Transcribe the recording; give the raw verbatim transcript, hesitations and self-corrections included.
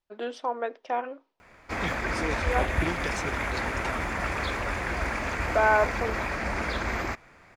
deux cents mètres carrés. Combien de personnes? Bah,